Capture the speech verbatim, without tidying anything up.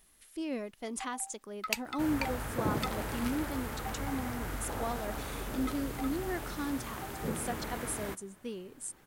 feared fantastically that her own little flock would be moving into turmoil and squalor, into nearer contact with such episodes as these.